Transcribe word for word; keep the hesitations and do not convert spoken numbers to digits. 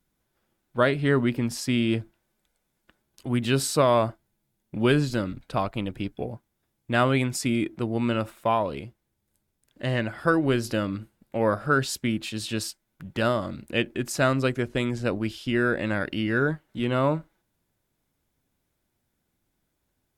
right here we can see we just saw wisdom talking to people. Now we can see the woman of folly. And her wisdom or her speech is just dumb. It it sounds like the things that we hear in our ear, you know?